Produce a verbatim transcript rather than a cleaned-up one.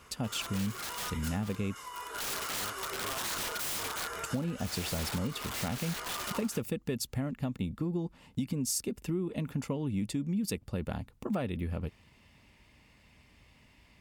touchscreen to navigate, twenty exercise modes for tracking. Thanks to Fitbit's parent company Google, you can skip through and control YouTube music playback, provided you have it.